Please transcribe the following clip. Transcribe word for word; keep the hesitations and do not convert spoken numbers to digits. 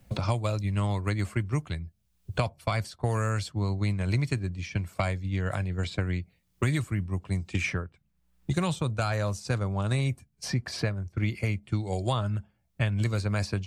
How well you know Radio Free Brooklyn. Top five scorers will win a limited edition five-year anniversary Radio Free Brooklyn t-shirt. You can also dial seven one eight, six seven three, eight two zero one and leave us a message